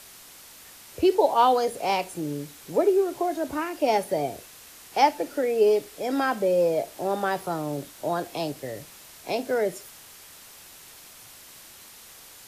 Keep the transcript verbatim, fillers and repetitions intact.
People always ask me, where do you record your podcast at? At the crib, in my bed, on my phone, on Anchor. Anchor is